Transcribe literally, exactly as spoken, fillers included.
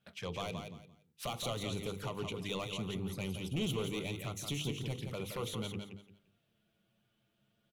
Joe Biden. Fox argues that their coverage of the election rigging claims was newsworthy and constitutionally protected by the First Amendment.